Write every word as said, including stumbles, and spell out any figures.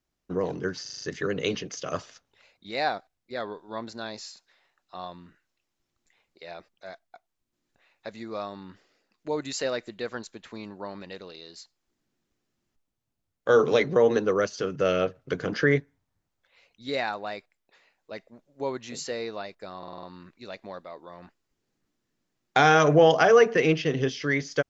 Rome. There's if you're in ancient stuff. Yeah, yeah, R Rome's nice. Um, yeah. Uh, have you um, what would you say like the difference between Rome and Italy is? Or like Rome and the rest of the the country. Yeah, like like what would you say like um you like more about Rome? Uh, well, I like the ancient history stuff.